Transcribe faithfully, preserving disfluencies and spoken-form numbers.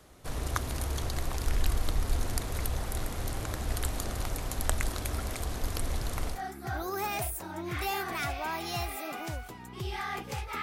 روح سرود نوای ظهور